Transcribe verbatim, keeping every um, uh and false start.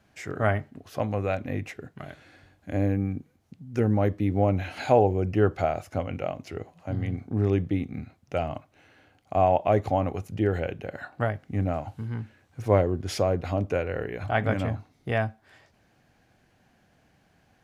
sure, right? Some of that nature, right? And there might be one hell of a deer path coming down through. I mm-hmm. mean, really beaten down. I'll icon it with the deer head there, right? You know, mm-hmm. if I ever decide to hunt that area, I got you. you. Yeah.